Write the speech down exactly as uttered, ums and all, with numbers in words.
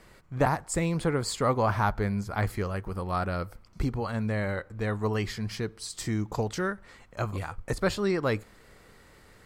that same sort of struggle happens, I feel like, with a lot of people and their their relationships to culture, of, yeah. especially like